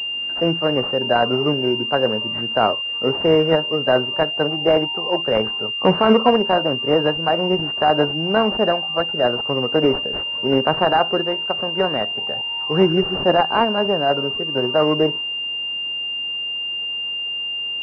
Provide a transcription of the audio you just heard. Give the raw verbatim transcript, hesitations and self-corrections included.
sem fornecer dados do meio de pagamento digital, ou seja, os dados de cartão de débito ou crédito. Conforme o comunicado da empresa, as imagens registradas não serão compartilhadas com os motoristas e passará por verificação biométrica. O registro será armazenado nos servidores da Uber